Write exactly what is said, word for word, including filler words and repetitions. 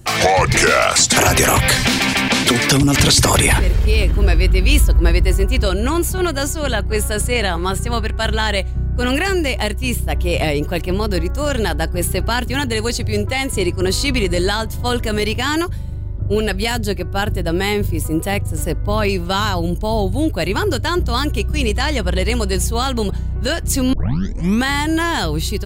Podcast Radio Rock. Tutta un'altra storia. Perché, come avete visto, come avete sentito, non sono da sola questa sera, ma stiamo per parlare con un grande artista che eh, in qualche modo ritorna da queste parti, una delle voci più intense e riconoscibili dell'alt folk americano. Un viaggio che parte da Memphis in Texas e poi va un po' ovunque, arrivando tanto anche qui in Italia. Parleremo del suo album The Two Man, uscito